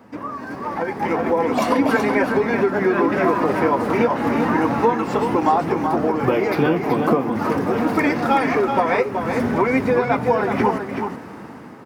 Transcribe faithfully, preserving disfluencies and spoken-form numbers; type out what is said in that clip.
Avec une poêle aussi, vous allez mettre au lieu de l'huile d'olive pour faire frire, une bonne sauce tomate pour le bah, clair point com. Vous faites les tranches pareil, vous les mettez dans la poêle avec